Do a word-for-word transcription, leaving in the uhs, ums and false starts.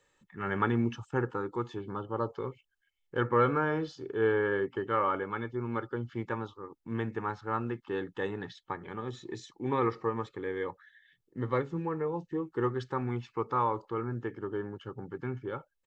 En Alemania hay mucha oferta de coches más baratos. El problema es eh, que, claro, Alemania tiene un mercado infinitamente más grande que el que hay en España, ¿no? Es, es uno de los problemas que le veo. Me parece un buen negocio, creo que está muy explotado actualmente, creo que hay mucha competencia,